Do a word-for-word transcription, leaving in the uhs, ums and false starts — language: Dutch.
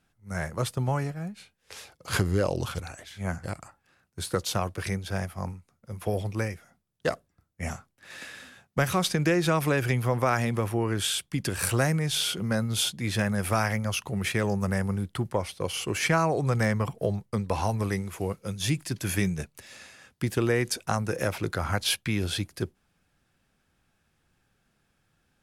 Nee, was het een mooie reis? Geweldige reis, ja. ja. Dus dat zou het begin zijn van een volgend leven? Ja. ja. Mijn gast in deze aflevering van Waarheen Waarvoor is Pieter Glijnis. Een mens die zijn ervaring als commercieel ondernemer nu toepast als sociaal ondernemer om een behandeling voor een ziekte te vinden. Pieter leed aan de erfelijke hartspierziekte